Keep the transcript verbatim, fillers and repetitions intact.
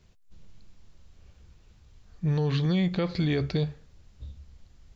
нужны котлеты